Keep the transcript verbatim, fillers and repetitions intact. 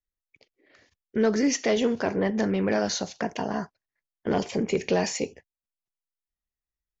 No existeix un carnet de membre de Softcatalà, en el sentit clàssic.